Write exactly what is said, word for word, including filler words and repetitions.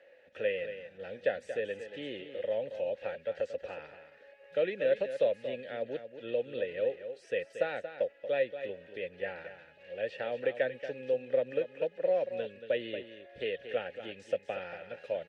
เพลนหลังจากเซเลนสกี้ร้องขอผ่านรัฐสภาเกาหลีเหนือทดสอบยิงอาวุธล้มเหลวเศษซากตกใกล้กรุงเปียงยางและชาวอเมริกันชุมนุมรำลึกครบรอบหนึ่งปีเหตุกราดยิงสปานคร